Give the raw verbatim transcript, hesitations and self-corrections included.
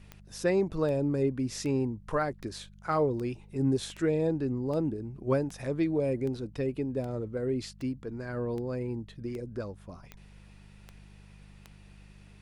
The same plan may be seen practiced hourly in the Strand in London, whence heavy wagons are taken down a very steep and narrow lane to the Adelphi.